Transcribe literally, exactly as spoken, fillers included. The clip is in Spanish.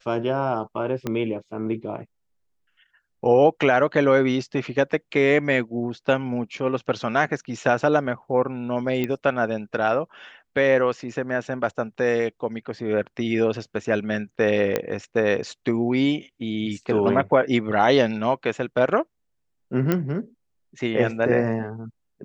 Falla Padre de Familia, Family Guy. Oh, claro que lo he visto y fíjate que me gustan mucho los personajes. Quizás a lo mejor no me he ido tan adentrado, pero sí se me hacen bastante cómicos y divertidos, especialmente este Stewie y que no me Estuve. acuerdo, y Brian, ¿no? Que es el perro. Ujú, ujú. Sí, ándale. Este,